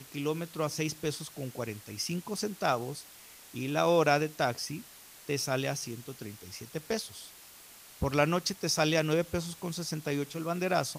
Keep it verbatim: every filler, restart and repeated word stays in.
kilómetro a seis pesos con cuarenta y cinco centavos y la hora de taxi te sale a ciento treinta y siete pesos. Por la noche te sale a nueve pesos con sesenta y ocho el banderazo